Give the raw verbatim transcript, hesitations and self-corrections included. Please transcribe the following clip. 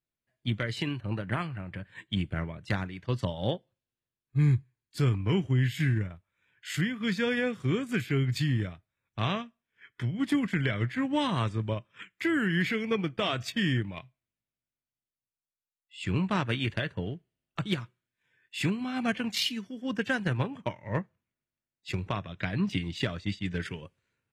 一边心疼的嚷嚷着，一边往家里头走。嗯，怎么回事啊？谁和香烟盒子生气呀？啊，不就是两只袜子吗？至于生那么大气吗？熊爸爸一抬头，哎呀，熊妈妈正气呼呼地站在门口。熊爸爸赶紧笑嘻嘻地说：